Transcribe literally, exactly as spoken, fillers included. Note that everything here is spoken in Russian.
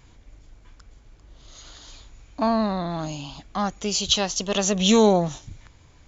ой а ты сейчас тебя разобью